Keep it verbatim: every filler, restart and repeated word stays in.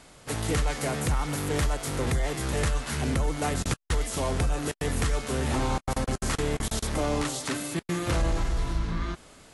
A kid, I got time to feel, I took the red pill. I know life's short, so I wanna live real, but how is it supposed to feel?